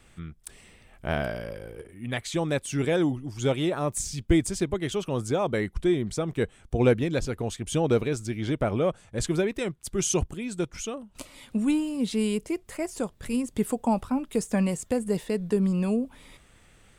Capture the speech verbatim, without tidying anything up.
Hmm. Euh, une action naturelle où vous auriez anticipé. Tu sais, c'est pas quelque chose qu'on se dit, ah, ben écoutez, il me semble que pour le bien de la circonscription, on devrait se diriger par là. Est-ce que vous avez été un petit peu surprise de tout ça? Oui, j'ai été très surprise. Puis il faut comprendre que c'est une espèce d'effet de domino.